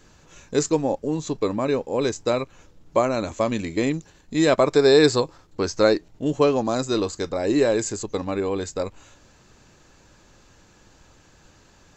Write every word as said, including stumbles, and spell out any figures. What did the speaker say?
Es como un Super Mario All Star para la Family Game. Y aparte de eso, pues trae un juego más de los que traía ese Super Mario All Star